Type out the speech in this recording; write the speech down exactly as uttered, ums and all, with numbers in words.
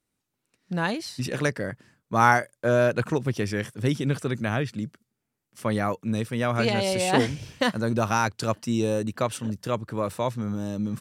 Nice. Die is echt lekker. Maar uh, dat klopt wat jij zegt. Weet je nog dat ik naar huis liep? Van jou, nee, van jouw huis ja, naar het ja, station. Ja. En dan dacht ik, ah, ik trap die, uh, die kapsel, die trap ik er wel even af met mijn